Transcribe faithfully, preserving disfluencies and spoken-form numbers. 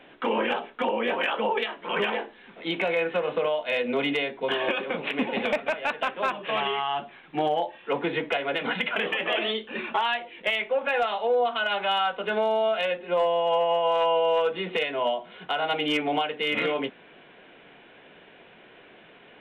ゴーヤゴーヤゴーヤゴーヤゴーヤ。いい加減そろそろ、えー、ノリでこのメッセージをやりたいと思ってます。もうろくじゅっかいまで間近で本当にはい、えー、今回は大原がとても、えー、と人生の荒波に揉まれているようみ